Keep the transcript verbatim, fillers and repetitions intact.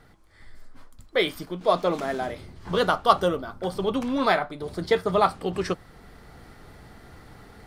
Basic, cu toată lumea îl are. Bă, da, toată lumea. O să mă duc mult mai rapid, o să încerc să vă las totuși o...